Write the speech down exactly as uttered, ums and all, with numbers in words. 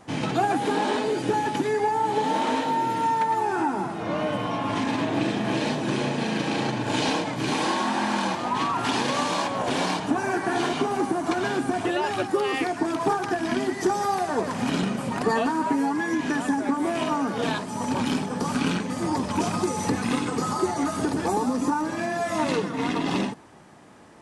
Por parte derecho, rápidamente se acomoda. Vamos a ver.